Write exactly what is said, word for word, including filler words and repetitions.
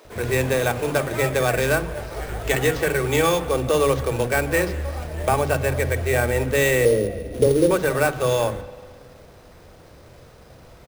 Presidente de la Junta, el presidente Barreda, que ayer se reunió con todos los convocantes. Vamos a hacer que efectivamente doblemos el brazo